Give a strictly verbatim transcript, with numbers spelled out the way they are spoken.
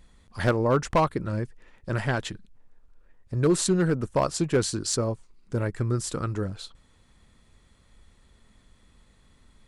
I had a large pocket knife and a hatchet, and no sooner had the thought suggested itself than I commenced to undress.